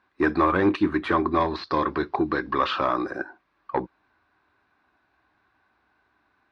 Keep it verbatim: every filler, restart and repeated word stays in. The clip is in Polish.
Jednoręki wyciągnął z torby kubek blaszany.